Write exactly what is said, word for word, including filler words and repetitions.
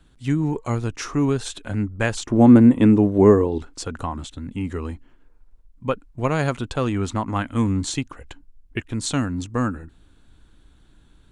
"You are the truest and best woman in the world," said Coniston eagerly. "But what I have to tell you is not my own secret. It concerns Bernard."